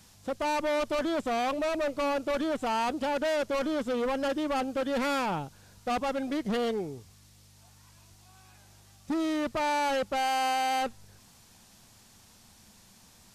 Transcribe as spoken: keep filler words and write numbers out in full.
สตาร์โบตัวที่สองม้ามังกรตัวที่สามชาวเดอร์ตัวที่สี่วันในที่วันตัวที่ห้าต่อไปเป็นบิ๊กเฮงที่ป้ายแปด